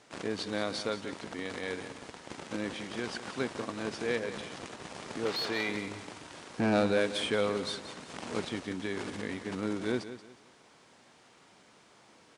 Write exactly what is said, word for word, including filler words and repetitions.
is now subject to being added. And if you just click on this edge, you'll see how that shows what you can do. Here you can move this